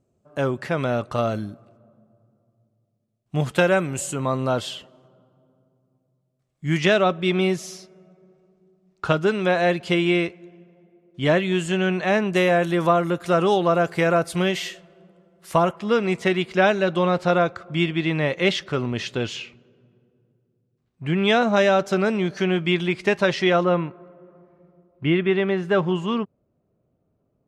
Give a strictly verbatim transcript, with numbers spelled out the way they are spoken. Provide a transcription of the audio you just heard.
ev kema kal. Muhterem Müslümanlar, Yüce Rabbimiz, kadın ve erkeği yeryüzünün en değerli varlıkları olarak yaratmış, farklı niteliklerle donatarak birbirine eş kılmıştır. Dünya hayatının yükünü birlikte taşıyalım, birbirimizde huzur